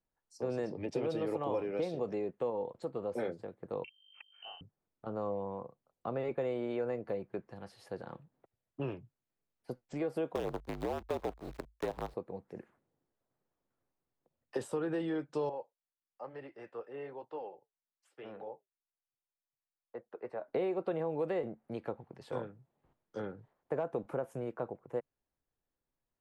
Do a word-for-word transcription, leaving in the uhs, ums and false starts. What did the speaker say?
そうね、めちゃめちゃ喜ばれるらしい。言語で言うと、ちょっと脱線しちゃうけど、うん、あの、アメリカによねんかん行くって話したじゃん。うん。卒業する頃に僕よんかこく行くって話そうと思ってる。え、それで言うと、アメリ、えっと、英語とスペイン語、うん、えっと、え、じゃあ、英語と日本語でにかこくでしょ。うん。うん。だからあとプラスにかこくで、